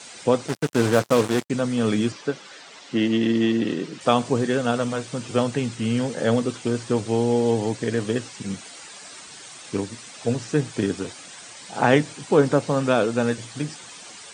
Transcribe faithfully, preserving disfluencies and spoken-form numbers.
Pode ter certeza, já salvei aqui na minha lista e tá uma correria danada, mas quando tiver um tempinho, é uma das coisas que eu vou, vou querer ver sim. Eu, com certeza. Aí, pô, a gente tá falando da, da Netflix.